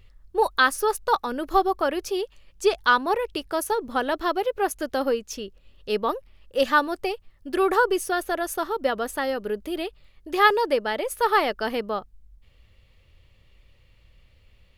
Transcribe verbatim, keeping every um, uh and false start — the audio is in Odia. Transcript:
ମୁଁ ଆଶ୍ୱସ୍ତ ଅନୁଭବ କରୁଛି ଯେ ଆମର ଟିକସ ଭଲ ଭାବରେ ପ୍ରସ୍ତୁତ ହୋଇଛି, ଏବଂ ଏହା ମୋତେ ଦୃଢ଼ ବିଶ୍ୱାସର ସହ ବ୍ୟବସାୟ ବୃଦ୍ଧିରେ ଧ୍ୟାନ ଦେବାରେ ସହାୟକ ହେବ।